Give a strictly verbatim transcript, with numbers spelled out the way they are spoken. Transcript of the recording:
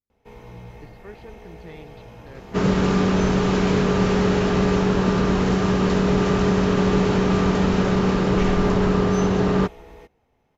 This version contained the